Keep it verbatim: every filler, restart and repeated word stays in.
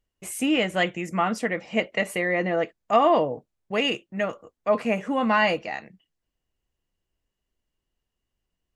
see is like these moms sort of hit this area and they're like, oh, wait, no, okay, who am I again?